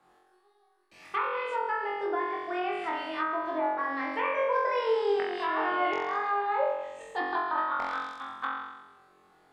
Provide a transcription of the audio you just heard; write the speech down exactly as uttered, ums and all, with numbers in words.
Hai guys, welcome back to Bucket List. Hari ini aku kedatangan Feby Putri. Hai guys.